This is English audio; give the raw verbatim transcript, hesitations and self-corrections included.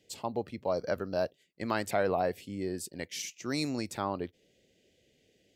humble people I've ever met in my entire life. He is an extremely talented